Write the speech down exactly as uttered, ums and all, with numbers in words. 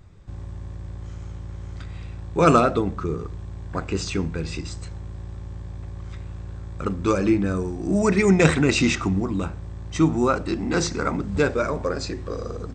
Voilà, donc euh, ma question persiste. ردوا علينا ووريونا خنا شيشكم والله. شوفوا هاد الناس اللي راهم دافعوا برانسيب